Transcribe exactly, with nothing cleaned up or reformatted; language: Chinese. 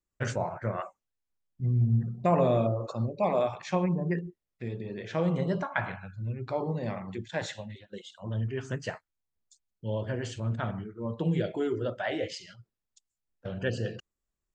很爽，是吧？嗯，到了可能到了稍微年纪，对对对，稍微年纪大一点的，可能是高中那样，我就不太喜欢这些类型，我感觉这些很假。我开始喜欢看，比如说东野圭吾的《白夜行》等这些。